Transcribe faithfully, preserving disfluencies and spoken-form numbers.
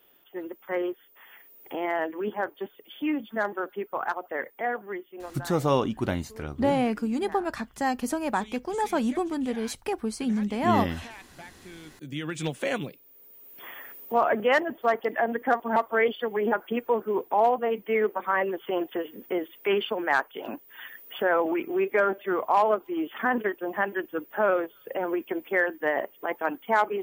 into place. And we have just a huge number of people out there every single night. 붙여서 입고 다니시더라고요. 네, 그 유니폼을 각자 개성에 맞게 꾸며서 입은 분들을 쉽게 볼 수 있는데요. 네. The original family. Well, again, it's like an undercover operation. We have people who all they do behind the scenes is, is facial matching. So we, we go through all of these hundreds and hundreds of posts, and we compare the, like on Tabby's